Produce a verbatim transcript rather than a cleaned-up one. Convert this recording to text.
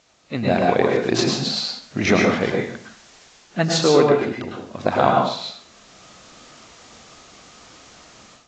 In that way of business, Jean Fake, and so are the people of the house.